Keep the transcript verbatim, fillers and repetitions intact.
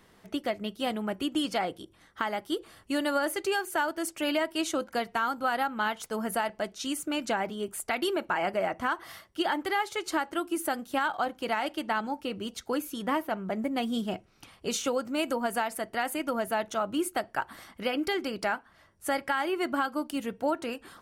करने की अनुमति दी जाएगी। हालांकि यूनिवर्सिटी ऑफ साउथ ऑस्ट्रेलिया के शोधकर्ताओं द्वारा मार्च दो हज़ार पच्चीस में जारी एक स्टडी में पाया गया था कि अंतर्राष्ट्रीय छात्रों की संख्या और किराए के दामों के बीच कोई सीधा संबंध नहीं है। इस शोध में दो हज़ार सत्रह से दो हज़ार चौबीस तक का रेंटल डेटा, सरकारी विभागों की रिपोर्टें